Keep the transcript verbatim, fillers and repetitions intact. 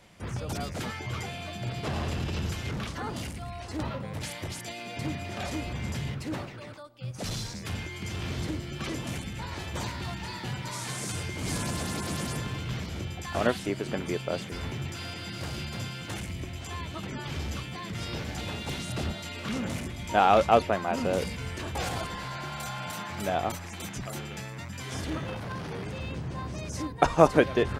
Still have some more. I wonder if Steve is going to be a buster. No, I was, I was playing my set. No. Oh, it did.